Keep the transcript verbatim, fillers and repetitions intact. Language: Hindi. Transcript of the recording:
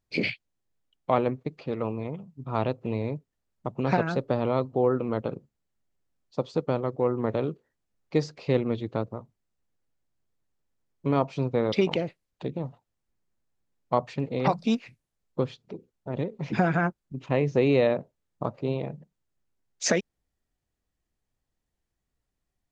ओलंपिक खेलों में भारत ने अपना सबसे हाँ। पहला गोल्ड मेडल सबसे पहला गोल्ड मेडल किस खेल में जीता था? मैं ऑप्शन दे देता ठीक हूँ। है। ठीक है। Option A, hockey. कुश्ती। अरे हाँ हाँ। भाई सही है, हॉकी है। सही।